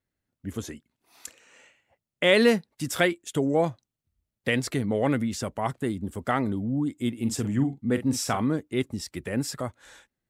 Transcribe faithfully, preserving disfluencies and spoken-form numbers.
Vi får se. Alle de tre store danske morgenaviser bragte i den forgangne uge et interview med den samme etniske dansker,